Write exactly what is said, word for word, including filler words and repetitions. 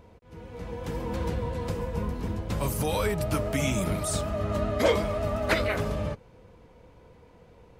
Avoid the beams.